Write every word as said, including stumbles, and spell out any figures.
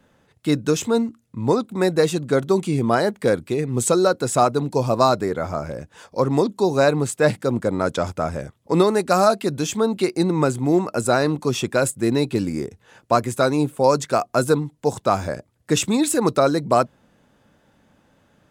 कि दुश्मन मुल्क में दहशतगर्दों की हिमायत करके मुसल्लह तसादम को हवा दे रहा है और मुल्क को गैर मुस्तहकम करना चाहता है। उन्होंने कहा कि दुश्मन के इन मज़मूम अज़ाइम को शिकस्त देने के लिए पाकिस्तानी फ़ौज का अज़म पुख्ता है। कश्मीर से मुताल्लिक बात